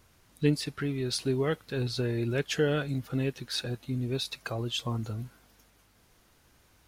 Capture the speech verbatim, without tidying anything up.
Lindsay previously worked as a lecturer in phonetics at University College London.